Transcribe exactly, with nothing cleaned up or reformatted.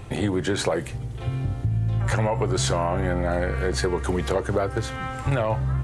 He would just like come up with a song, and I, I'd say, well, can we talk about this? No.